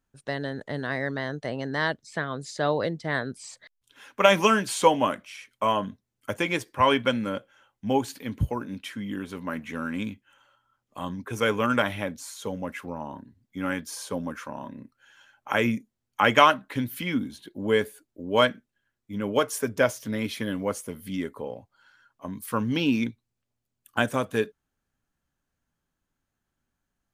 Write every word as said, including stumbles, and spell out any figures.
been an, an Ironman thing, and that sounds so intense. But I learned so much. Um, I think it's probably been the most important two years of my journey, um, because I learned I had so much wrong. You know, I had so much wrong. I I got confused with what, you know, what's the destination and what's the vehicle. Um, for me, I thought that